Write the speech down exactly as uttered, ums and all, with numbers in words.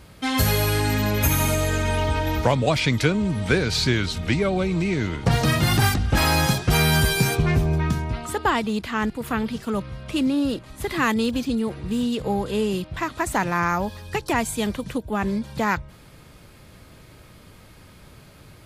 From Washington, this is วี โอ เอ News. สบายดีทานผู้ฟังที่เคารพที่นี่สถานีวิทยุ วี โอ เอ ภาคภาษาลาวกระจายเสียงทุกๆวันจาก